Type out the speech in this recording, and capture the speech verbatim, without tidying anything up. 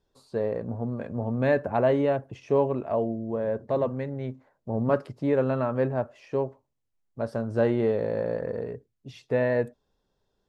مهم مهمات عليا في الشغل، او طلب مني مهمات كتيرة اللي انا اعملها في الشغل، مثلا زي شتات